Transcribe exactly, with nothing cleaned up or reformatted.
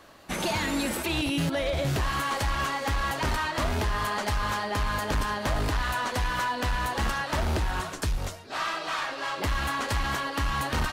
Can you feel it? La la la la la la la la la la la la la la la la la la la la.